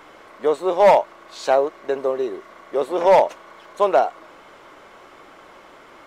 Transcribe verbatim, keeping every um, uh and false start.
有时候小电动力，有时候真的